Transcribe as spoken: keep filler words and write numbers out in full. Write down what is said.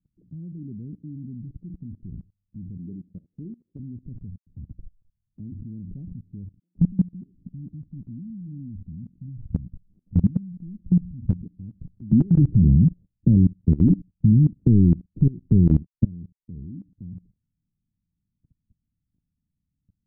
available in the description field. You can get it for free from your Twitter account. And if you want to practice your